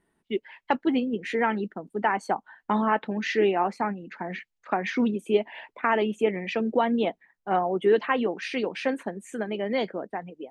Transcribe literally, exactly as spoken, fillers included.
它不仅仅是让你捧腹大笑，然后它同时也要向你传传输一些它的一些人生观念。呃，我觉得它有是有深层次的那个内核在那边。